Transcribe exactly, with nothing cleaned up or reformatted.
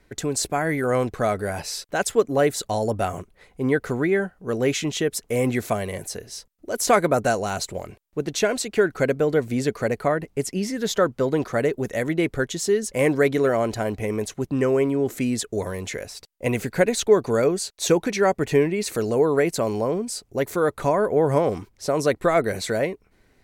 or to inspire your own progress. That's what life's all about, in your career, relationships, and your finances. Let's talk about that last one. With the Chime Secured Credit Builder Visa Credit Card, it's easy to start building credit with everyday purchases and regular on-time payments with no annual fees or interest. And if your credit score grows, so could your opportunities for lower rates on loans, like for a car or home. Sounds like progress, right?